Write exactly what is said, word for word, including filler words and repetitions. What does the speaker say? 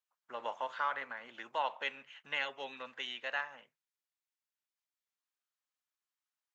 เราบอกคร่าวๆได้ไหมหรือบอกเป็นแนววงดนตรีก็ได้